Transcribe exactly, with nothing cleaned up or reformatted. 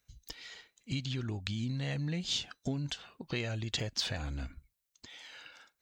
Ideologie nämlich und Realitätsferne.